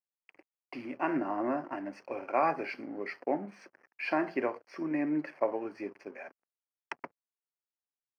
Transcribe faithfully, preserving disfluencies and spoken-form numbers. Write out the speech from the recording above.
Die Annahme eines eurasischen Ursprungs scheint jedoch zunehmend favorisiert zu werden.